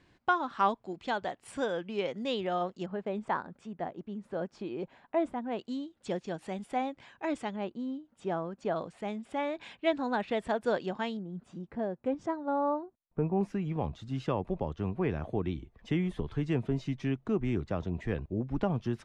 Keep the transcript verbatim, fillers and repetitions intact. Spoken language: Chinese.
报好股票的策略内容也会分享，记得一并索取二三二一九九三三二三二一九九三三。认同老师的操作，也欢迎您即刻跟上喽。本公司以往之绩效不保证未来获利，且与所推荐分析之个别有价证券无不当之